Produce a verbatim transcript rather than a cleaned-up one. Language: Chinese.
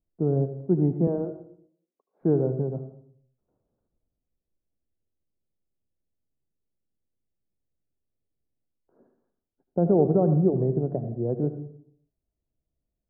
对，自己先，是的，是的，但是我不知道你有没有这个感觉，就是